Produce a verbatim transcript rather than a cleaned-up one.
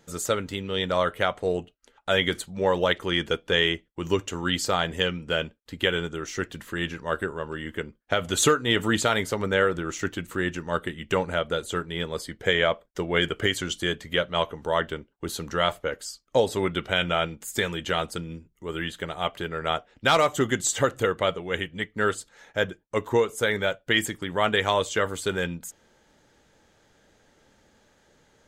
As a seventeen million dollars cap hold, I think it's more likely that they would look to re-sign him than to get into the restricted free agent market. Remember, you can have the certainty of re-signing someone there. The restricted free agent market, you don't have that certainty unless you pay up the way the Pacers did to get Malcolm Brogdon with some draft picks. Also would depend on Stanley Johnson, whether he's going to opt in or not. Not off to a good start there, by the way. Nick Nurse had a quote saying that basically Rondae Hollis-Jefferson and